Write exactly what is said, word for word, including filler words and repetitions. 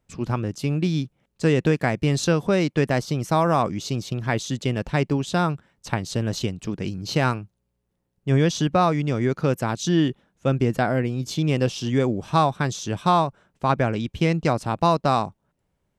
出他们的经历，这也对改变社会对待性骚扰与性侵害事件的态度上产生了显著的影响。纽约时报与纽约客杂志分别在二零一七年的十月五号和十号发表了一篇调查报道，